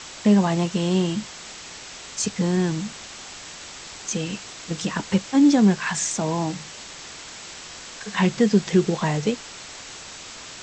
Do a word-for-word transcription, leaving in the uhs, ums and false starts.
내가 만약에 지금 이제 여기 앞에 편의점을 갔어. 그 갈 때도 들고 가야 돼?